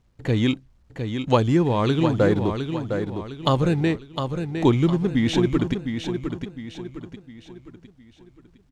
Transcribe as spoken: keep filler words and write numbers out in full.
കയ്യിൽ കയ്യിൽ വലിയ വാളുകളുണ്ടായിരുന്നു. അവർ എന്നെ അവർ എന്നെ കൊല്ലുമെന്ന് ഭീഷണിപ്പെടുത്തി ഭീഷണിപ്പെടുത്തി ഭീഷണിപ്പെടുത്തി ഭീഷണിപ്പെടുത്തി ഭീഷണിപ്പെടുത്തി ഭീഷണിപ്പെടുത്തി